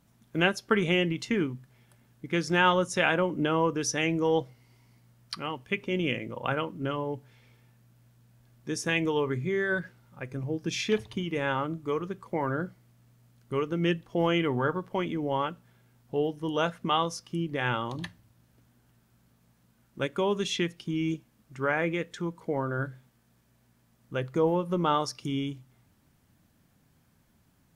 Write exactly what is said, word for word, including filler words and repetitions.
And that's pretty handy too, because now let's say I don't know this angle. I'll pick any angle. I don't know this angle over here. I can hold the shift key down, go to the corner, go to the midpoint or wherever point you want, hold the left mouse key down, let go of the shift key, drag it to a corner, let go of the mouse key,